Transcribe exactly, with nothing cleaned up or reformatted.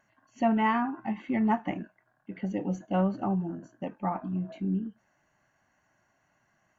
So now I fear nothing, because it was those omens that brought you to me.